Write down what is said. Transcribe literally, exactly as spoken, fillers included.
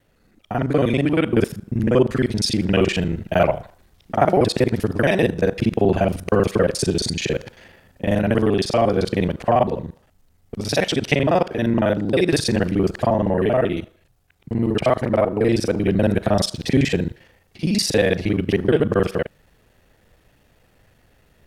I'm going into it with no preconceived notion at all. I've always taken for granted that people have birthright citizenship, and I never really saw that as being a problem. But this actually came up in my latest interview with Colin Moriarty. When we were talking about ways that we would amend the Constitution, he said he would get rid of birthright.